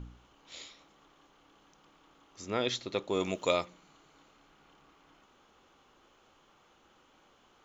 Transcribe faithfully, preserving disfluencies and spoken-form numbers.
знаешь что такое мука